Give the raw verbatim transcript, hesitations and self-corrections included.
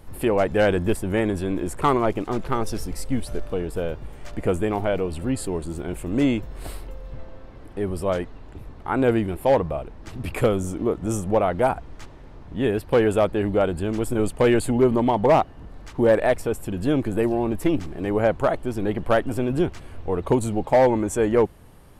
feel like they're at a disadvantage, and it's kind of like an unconscious excuse that players have because they don't have those resources. And for me, it was like, I never even thought about it because, look, this is what I got. Yeah, there's players out there who got a gym. Listen, there was players who lived on my block who had access to the gym because they were on the team and they would have practice and they could practice in the gym. Or the coaches would call them and say, yo,